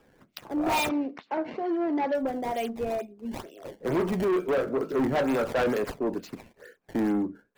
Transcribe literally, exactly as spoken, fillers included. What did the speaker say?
And then I'll show you another one that I did recently. And what did you do? What, what, you had an assignment at school to teach, to